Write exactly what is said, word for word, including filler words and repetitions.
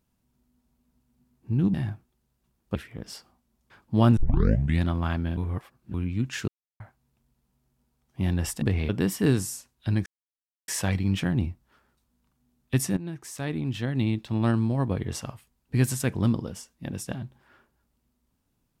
New man, but fierce. One be in alignment with her, who you truly are. You understand behavior. But this is an exciting journey. It's an exciting journey to learn more about yourself because it's like limitless. You understand?